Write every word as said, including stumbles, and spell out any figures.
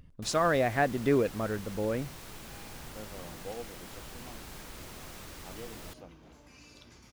I'm sorry I had to do it, muttered the boy.